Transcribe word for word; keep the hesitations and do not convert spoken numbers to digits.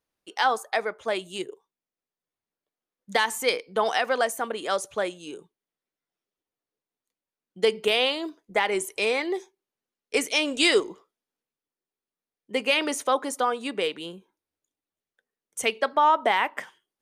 else ever play you. That's it. Don't ever let somebody else play you. The game that is in is in you. The game is focused on you, baby. Take the ball back.